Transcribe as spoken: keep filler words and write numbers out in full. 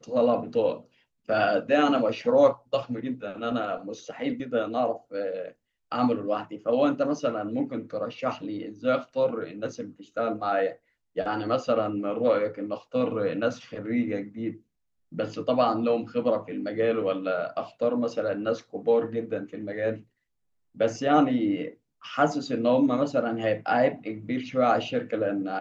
طلع بتوع. فده انا مشروع ضخم جدا، انا مستحيل جدا ان اعرف آه، اعمله لوحدي. فهو انت مثلا ممكن ترشح لي ازاي اختار الناس اللي بتشتغل معايا؟ يعني مثلا من رايك ان اختار ناس خريجه جديد بس طبعا لهم خبره في المجال، ولا اختار مثلا ناس كبار جدا في المجال؟ بس يعني حاسس ان هم مثلا هيبقى عبء كبير شويه على الشركه، لان